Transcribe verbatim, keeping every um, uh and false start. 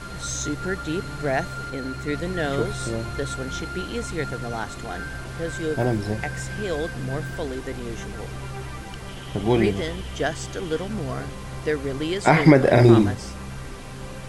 Super deep breath in through the nose. Sure, yeah. This one should be easier than the last one because you have exhaled more fully than usual. Breathe in just a little more. There really is no promise.